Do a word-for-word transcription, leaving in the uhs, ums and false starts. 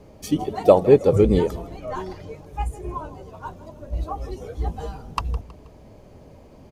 Les filles tardaient à venir.